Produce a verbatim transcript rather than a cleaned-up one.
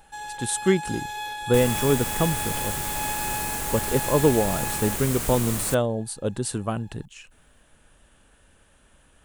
Discreetly they enjoy the comfort of it, but if otherwise they bring upon themselves a disadvantage.